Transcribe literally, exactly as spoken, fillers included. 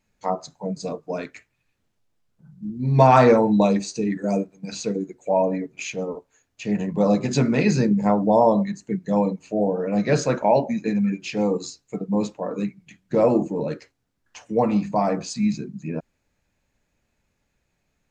consequence of like my own life state rather than necessarily the quality of the show changing. But like it's amazing how long it's been going for. And I guess like all these animated shows, for the most part, they can go for like twenty-five seasons, you know.